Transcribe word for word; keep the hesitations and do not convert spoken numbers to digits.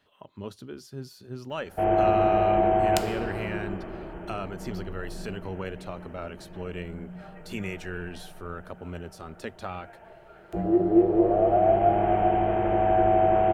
most of his his his life. Um, and on the other hand, um, it seems like a very cynical way to talk about exploiting teenagers for a couple minutes on TikTok.